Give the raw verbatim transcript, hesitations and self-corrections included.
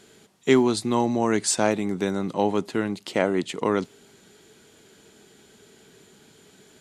It was no more exciting than an overturned carriage or a